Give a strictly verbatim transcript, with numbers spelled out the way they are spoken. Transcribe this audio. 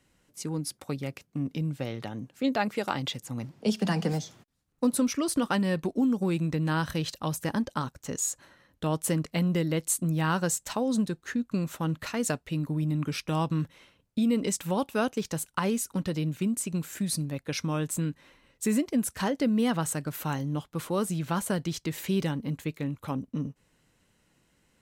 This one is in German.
Projekten in Wäldern. Vielen Dank für Ihre Einschätzungen. Ich bedanke mich. Und zum Schluss noch eine beunruhigende Nachricht aus der Antarktis. Dort sind Ende letzten Jahres tausende Küken von Kaiserpinguinen gestorben. Ihnen ist wortwörtlich das Eis unter den winzigen Füßen weggeschmolzen. Sie sind ins kalte Meerwasser gefallen, noch bevor sie wasserdichte Federn entwickeln konnten.